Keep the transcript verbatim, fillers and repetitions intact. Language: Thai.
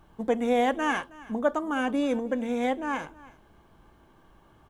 มึงเป็นเฮดน่ะมึงก็ต้องมาดิมึงเป็นเฮดน่ะ